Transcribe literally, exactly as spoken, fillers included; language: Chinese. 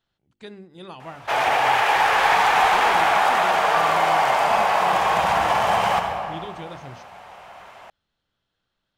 跟您老伴儿你都觉得很